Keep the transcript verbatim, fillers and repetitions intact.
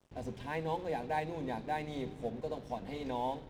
แต่สุดท้ายน้องก็อยากได้นู่นอยากได้นี่ผมก็ต้องผ่อนให้น้อง